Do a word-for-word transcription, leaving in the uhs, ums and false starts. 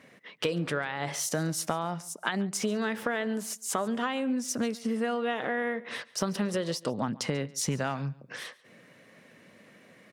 getting dressed and stuff. And seeing my friends sometimes makes me feel better. Sometimes I just don't want to see them.